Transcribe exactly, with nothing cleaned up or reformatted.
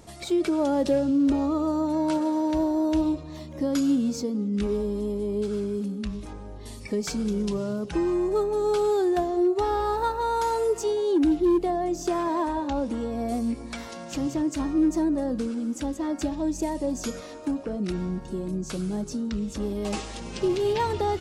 许多的梦可以深远，可惜我不能忘记你的笑脸。想想长长的路，草草脚下的鞋，不管明天什么季节，一样的